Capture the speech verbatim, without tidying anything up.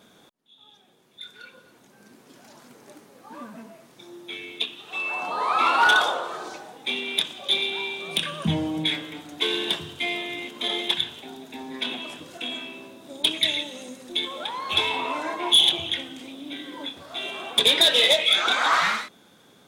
ठीक है जी।